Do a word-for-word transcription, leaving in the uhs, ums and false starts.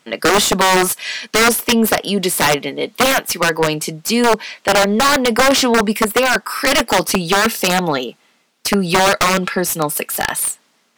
negotiables, those things that you decided in advance you are going to do that are non-negotiable because they are critical to your family, to your own personal success.